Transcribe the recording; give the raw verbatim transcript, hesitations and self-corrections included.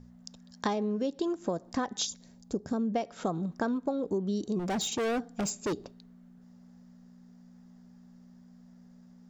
I am waiting for Taj to come back from Kampong Ubi Industrial Estate.